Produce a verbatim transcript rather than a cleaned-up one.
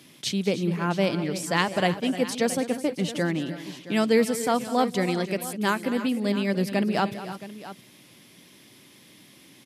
achieve it and you have it and you're set, but I think it's just like a fitness journey. You know, there's a self-love journey. Like, it's not going to be linear. There's going to be up